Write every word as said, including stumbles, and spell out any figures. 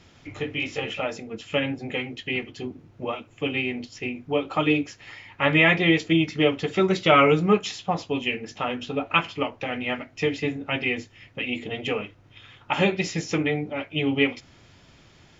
it could be socialising with friends and going to be able to work fully and see work colleagues. And the idea is for you to be able to fill this jar as much as possible during this time, so that after lockdown you have activities and ideas that you can enjoy. I hope this is something that you will be able to